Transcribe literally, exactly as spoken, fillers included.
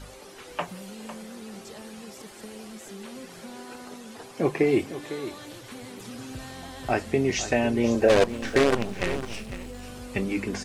Okay, okay. I finished sanding the trailing edge, and you can